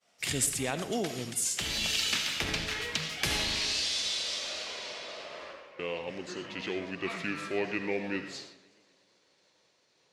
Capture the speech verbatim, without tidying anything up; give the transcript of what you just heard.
Christian Ohrens. Ja, haben uns natürlich auch wieder viel vorgenommen jetzt.